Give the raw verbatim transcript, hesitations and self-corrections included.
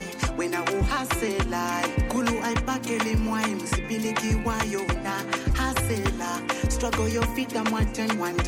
wena uhasela kulu ayibakele mwayi msipiliki wayo na hasela struggle your feet I'm one